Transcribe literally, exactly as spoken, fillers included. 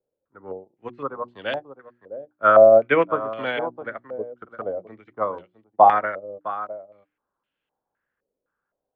nebo o co tady vlastně ne. Uh, jde o to, že jsme byli asi přepsali, já jsem to říkal pár, pár